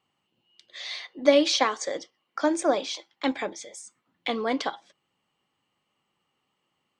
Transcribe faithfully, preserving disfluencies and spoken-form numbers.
They shouted consolation and promises, and went off.